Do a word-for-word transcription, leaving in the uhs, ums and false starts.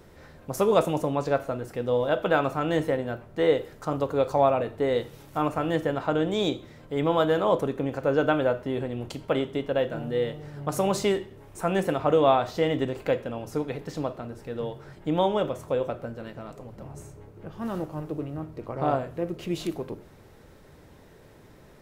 まあ、そこがそもそも間違ってたんですけど、やっぱりあのさんねん生になって監督が変わられて、あのさんねん生の春に今までの取り組み方じゃダメだっていうふうにもきっぱり言っていただいたんで、まあ、そのしさんねん生の春は試合に出る機会っていうのもすごく減ってしまったんですけど、今思えばそこは良かったんじゃないかなと思ってます。花野監督になってからだいぶ厳しいこと